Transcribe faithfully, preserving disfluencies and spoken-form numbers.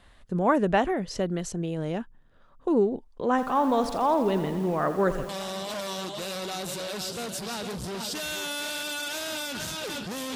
"The more the better," said Miss Amelia, who, like almost all women who are worth it,